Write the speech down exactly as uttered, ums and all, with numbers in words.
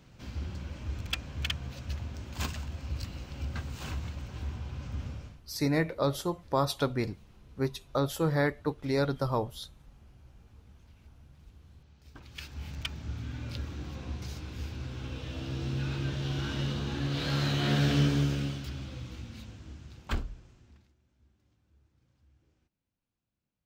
Senate also passed a bill, which also had to clear the House.